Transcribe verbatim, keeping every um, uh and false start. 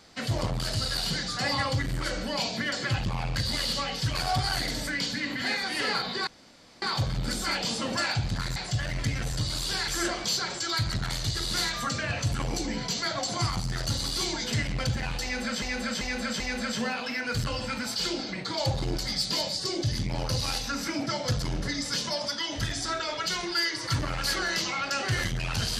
Rally in the souls of the student. We call goofies, smoke stooky. Motorbike the zoo, throw a two piece, expose the goofies, turn over new leaves. Crime, train, honor.